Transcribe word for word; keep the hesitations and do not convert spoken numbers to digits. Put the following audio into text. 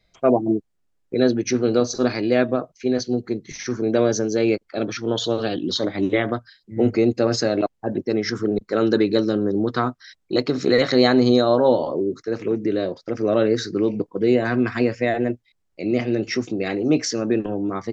طبعا في ناس بتشوف ان ده لصالح اللعبه، في ناس ممكن تشوف ان ده مثلا زيك، انا بشوف ان هو صالح لصالح اللعبه. مم. ممكن انت مثلا لو حد تاني يشوف ان الكلام ده بيقلل من المتعه. لكن في الاخر يعني هي اراء، واختلاف الود لا، واختلاف الاراء لا يفسد الود قضيه. اهم حاجه فعلا ان احنا نشوف يعني ميكس ما بينهم، مع